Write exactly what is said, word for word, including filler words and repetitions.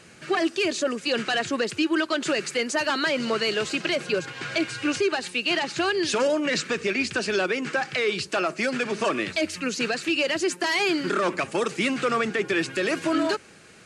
Cualquier solución para su vestíbulo con su extensa gama en modelos y precios. Exclusivas Figueras son... Son especialistas en la venta e instalación de buzones. Exclusivas Figueras está en... Rocafort ciento noventa y tres, teléfono...